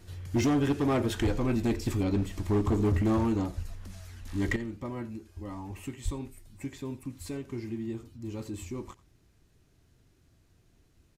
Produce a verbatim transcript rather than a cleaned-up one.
Mais j'en verrai pas mal parce qu'il y a pas mal d'inactifs. Regardez un petit peu pour le Covenant. Il y a quand même pas mal. De... Voilà, ceux qui sont ceux qui sont en dessous de cinq, je les vire déjà, c'est sûr.